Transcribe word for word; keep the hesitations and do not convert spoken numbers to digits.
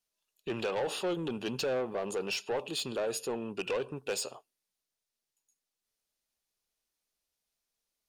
Im darauffolgenden Winter waren seine sportlichen Leistungen bedeutend besser.